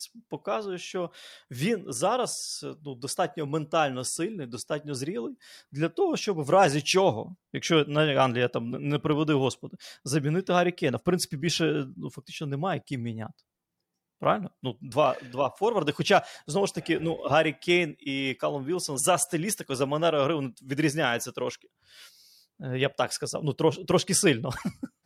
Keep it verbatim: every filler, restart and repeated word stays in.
показує, що він зараз ну, достатньо ментально сильний, достатньо зрілий для того, щоб в разі чого, якщо Англія там не приведе Господи, замінити Гаррі Кейна. В принципі, більше ну, фактично немає ким міняти. Правильно? Ну, два, два форварди. Хоча, знову ж таки, ну, Гаррі Кейн і Калум Вілсон за стилістикою, за манерою гри вони відрізняються трошки. Я б так сказав. Ну, трош, трошки сильно.